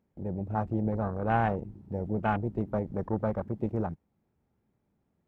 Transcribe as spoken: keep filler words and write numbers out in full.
เดี๋ยวมึงพาทีมไปก่อนก็ได้เดี๋ยวกูตามพี่ติ๊กไปเดี๋ยวกูไปกับพี่ติ๊กทีหลัง